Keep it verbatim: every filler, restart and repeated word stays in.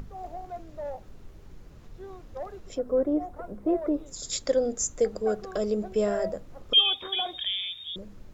фигурист две тысячи четырнадцатый год олимпиада